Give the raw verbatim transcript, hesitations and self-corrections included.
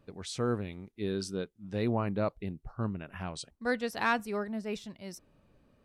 that we're serving is that they wind up in permanent housing. Burgess adds the organization is